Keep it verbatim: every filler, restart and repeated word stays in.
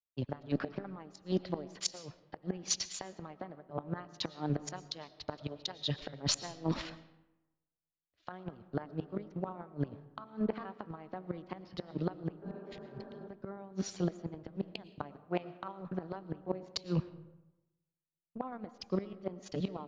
If that you could hear my sweet voice, so, at least, says my venerable master on the subject, but you'll judge for yourself. Finally, let me greet warmly, on behalf of my very tender and lovely boyfriend, the girls listening to me, and by the way, all the lovely boys too. Warmest greetings to you all.